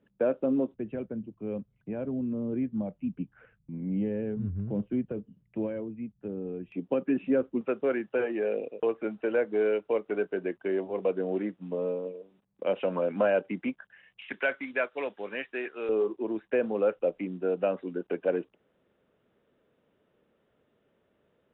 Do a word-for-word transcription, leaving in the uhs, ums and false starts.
Pe asta în mod special pentru că e are un ritm atipic. E uh-huh. construită, tu ai auzit uh, și poate și ascultătorii tăi uh, o să înțeleagă foarte repede că e vorba de un ritm uh, așa mai, mai atipic și practic de acolo pornește uh, rustemul ăsta fiind uh, dansul despre care